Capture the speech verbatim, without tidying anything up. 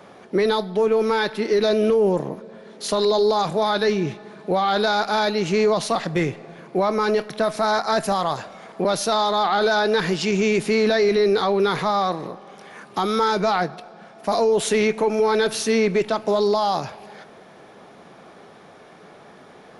من الظلمات إلى النور، صلى الله عليه وعلى آله وصحبه ومن اقتفى أثره وسار على نهجه في ليل أو نهار. أما بعد، فأوصيكم ونفسي بتقوى الله.